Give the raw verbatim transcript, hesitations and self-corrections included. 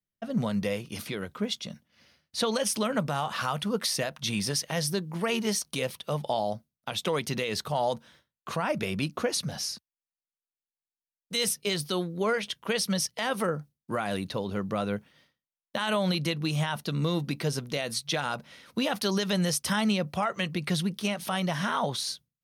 heaven one day if you're a Christian. So let's learn about how to accept Jesus as the greatest gift of all. Our story today is called Crybaby Christmas. "This is the worst Christmas ever," Riley told her brother. "Not only did we have to move because of Dad's job, we have to live in this tiny apartment because we can't find a house.